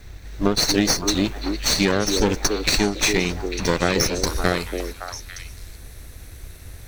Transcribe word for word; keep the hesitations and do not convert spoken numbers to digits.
Most recently, she authored Q-Chain: The Rise and High.